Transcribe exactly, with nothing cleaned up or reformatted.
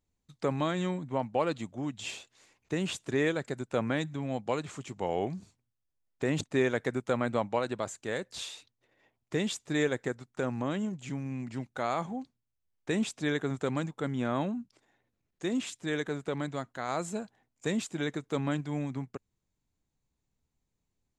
do tamanho de uma bola de gude. Tem estrela que é do tamanho de uma bola de futebol. Tem estrela que é do tamanho de uma bola de basquete. Tem estrela que é do tamanho de um, de um carro. Tem estrela que é do tamanho do caminhão. Tem estrela que é do tamanho de uma casa. Tem estrela que é do tamanho de um, de um